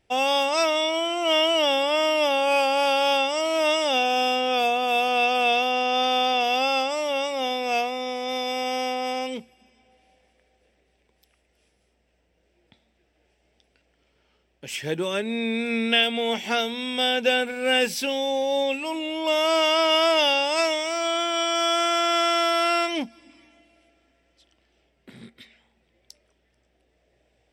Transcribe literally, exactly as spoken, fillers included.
أشهد أن محمدًا رسول الله